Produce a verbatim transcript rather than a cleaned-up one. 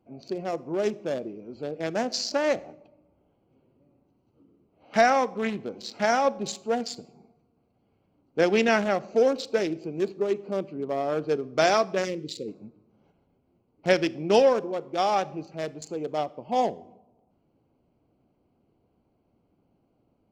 And see how great that is. And, and that's sad. How grievous, how distressing that we now have four states in this great country of ours that have bowed down to Satan, have ignored what God has had to say about the home.